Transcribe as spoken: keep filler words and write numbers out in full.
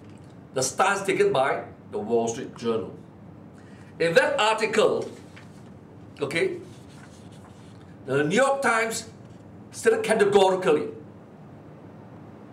The stance taken by the Wall Street Journal. In that article, okay, the New York Times stated categorically